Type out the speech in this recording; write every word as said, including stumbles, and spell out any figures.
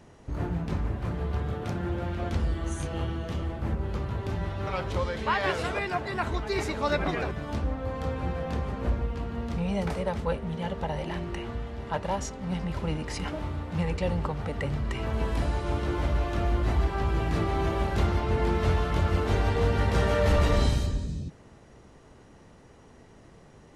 ¡Vaya a saber lo que es la justicia, hijo de puta! Mi vida entera fue mirar para adelante. Atrás no es mi jurisdicción. Me declaro incompetente.